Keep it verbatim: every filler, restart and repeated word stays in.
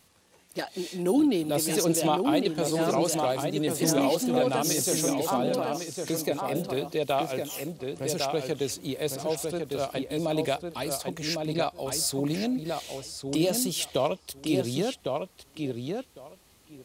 Ja, No-Name. Lassen Sie uns mal no eine Person ja, rausgreifen, die in den Film ausgeht. Der Name ist ja schon gefallen. Christian Ende, der da als Pressesprecher des I S auftritt, ein ehemaliger Eishockeyspieler aus Solingen, der sich dort geriert,